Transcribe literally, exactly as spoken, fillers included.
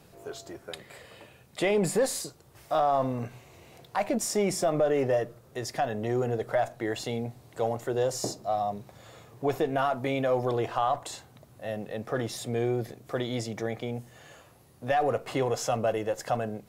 this, do you think? James, this, um, I could see somebody that is kind of new into the craft beer scene going for this. Um, with it not being overly hopped and, and pretty smooth, pretty easy drinking, that would appeal to somebody that's coming